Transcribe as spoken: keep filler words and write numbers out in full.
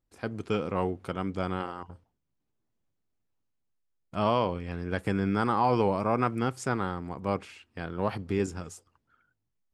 بتحب تقرا والكلام ده. انا اه يعني، لكن ان انا اقعد واقرا انا بنفسي انا ما اقدرش، يعني الواحد بيزهق.